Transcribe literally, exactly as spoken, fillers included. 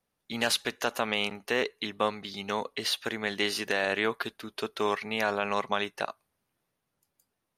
Inaspettatamente, il bambino esprime il desiderio che tutto torni alla normalità.